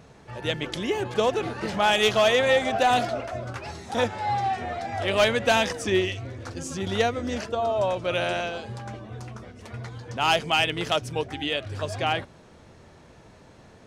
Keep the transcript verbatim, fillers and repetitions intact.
Die haben mich geliebt, oder? Ich meine, ich habe immer gedacht, ich habe immer gedacht, sie, sie lieben mich da, aber äh, nein, ich meine, mich hat es motiviert. Ich habe es geil.